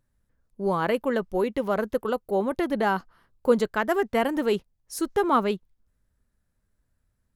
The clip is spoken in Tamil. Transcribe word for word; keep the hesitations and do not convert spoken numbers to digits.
உன் அறைக்குள்ள போயிட்டு வர்றதுக்குள்ள கொமட்டுதுடா, கொஞ்சம் கதவ தெறந்து வை, சுத்தமா வை.